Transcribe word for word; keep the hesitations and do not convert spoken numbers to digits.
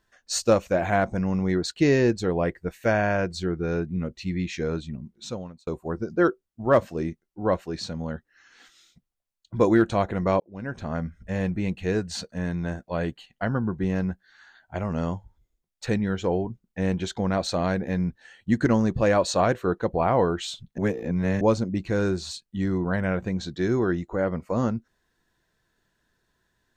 stuff that happened when we was kids, or like the fads or the, you know, T V shows, you know, so on and so forth. They're roughly, roughly similar. But we were talking about wintertime and being kids. And like, I remember being, I don't know, ten years old and just going outside, and you could only play outside for a couple hours. And it wasn't because you ran out of things to do or you quit having fun.